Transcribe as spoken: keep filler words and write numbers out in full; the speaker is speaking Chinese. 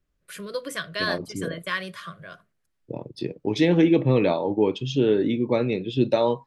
什么都不想干，就了解。想在家里躺着。了解，我之前和一个朋友聊过，就是一个观点，就是当